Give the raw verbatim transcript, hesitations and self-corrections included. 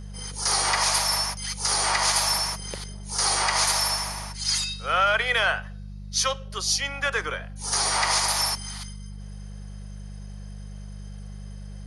悪いな、ちょっと死んでてくれ。